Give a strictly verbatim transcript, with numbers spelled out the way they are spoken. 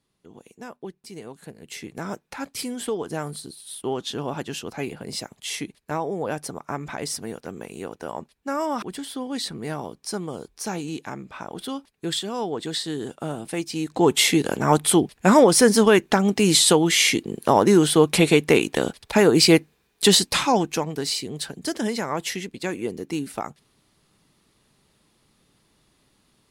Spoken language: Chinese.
对，那我记得有可能去，然后他听说我这样子说之后，他就说他也很想去，然后问我要怎么安排什么有的没有的哦。然后我就说为什么要这么在意安排？我说有时候我就是呃飞机过去了，然后住，然后我甚至会当地搜寻哦，例如说 K K Day 的，他有一些就是套装的行程，真的很想要去去比较远的地方。